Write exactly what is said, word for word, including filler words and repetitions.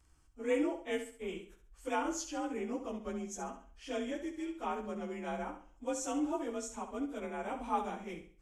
Reno F एक फ्रान्सच्या Reno कंपनीचा शर्यतीतील कार बनविणारा व संघ व्यवस्थापन करणारा भाग आहे।